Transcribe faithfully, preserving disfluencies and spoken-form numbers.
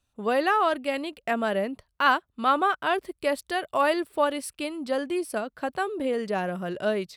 Voila organic amaranth आ Mamaearth castor oil for skin जल्दीसँ खतम भेल जा रहल अछि।